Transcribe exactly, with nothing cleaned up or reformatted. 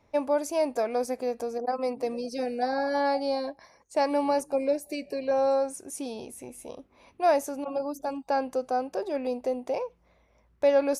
cien por ciento Los secretos de la mente millonaria. O sea, nomás con los títulos. Sí, sí, sí. No, esos no me gustan tanto, tanto. Yo lo intenté, pero los